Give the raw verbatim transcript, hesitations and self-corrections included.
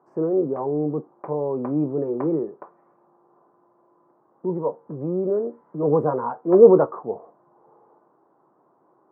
x는 영부터 이분의 일. 여기 봐. 위는 요거잖아. 요거보다 크고.